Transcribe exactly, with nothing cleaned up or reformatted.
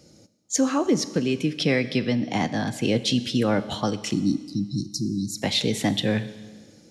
So, how is palliative care given at, uh, say, a G P or a polyclinic compared to a specialist center?